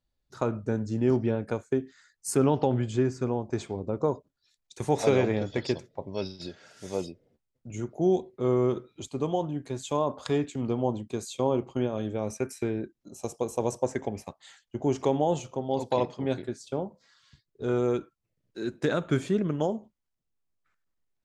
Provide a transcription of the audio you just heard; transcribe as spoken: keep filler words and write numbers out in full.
d'un dîner ou bien un café, selon ton budget, selon tes choix, d'accord? Je te Allez, forcerai on peut rien, faire ça. t'inquiète pas. Vas-y, vas-y. Du coup, euh, je te demande une question, après tu me demandes une question, et le premier arrivé à sept, c'est, ça, se passe- ça va se passer comme ça. Du coup, je commence, je commence Ok, par la ok. première question. Euh, T'es un peu film, non?